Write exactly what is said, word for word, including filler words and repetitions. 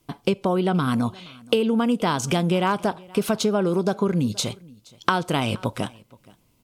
e poi la mano e l'umanità sgangherata che faceva loro da cornice. Altra epoca.